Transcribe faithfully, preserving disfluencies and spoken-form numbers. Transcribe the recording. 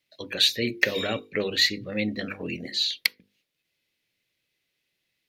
El castell caurà progressivament en ruïnes.